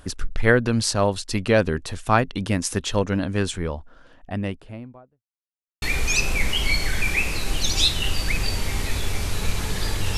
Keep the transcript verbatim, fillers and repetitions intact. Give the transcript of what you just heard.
prepared themselves together to fight against the children of Israel, and they came by the